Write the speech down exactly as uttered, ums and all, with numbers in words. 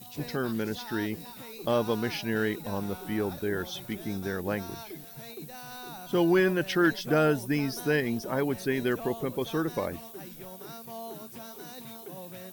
long-term ministry of a missionary on the field there, speaking their language. So when the church does these things, I would say they're Pro Pimpo certified.